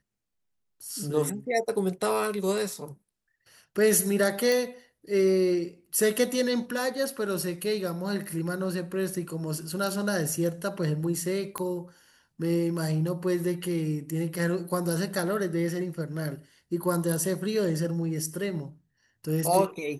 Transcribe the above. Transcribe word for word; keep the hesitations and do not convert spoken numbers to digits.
No sé Sí. si ya te comentaba algo de eso. Pues mira que eh, sé que tienen playas, pero sé que digamos el clima no se presta y como es una zona desierta, pues es muy seco. Me imagino pues de que tiene que ser, cuando hace calor debe ser infernal y cuando hace frío debe ser muy extremo. Entonces, Ok.